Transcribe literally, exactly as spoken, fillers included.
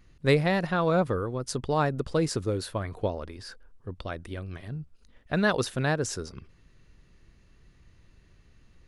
"They had, however, what supplied the place of those fine qualities," replied the young man, "and that was fanaticism."